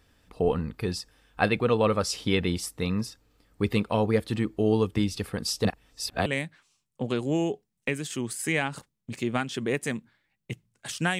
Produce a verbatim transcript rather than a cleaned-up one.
important, because I think when a lot of us hear these things, we think, oh, we have to do all of these different steps. עוררו איזשהו שיח, מכיוון שבעצם את השניים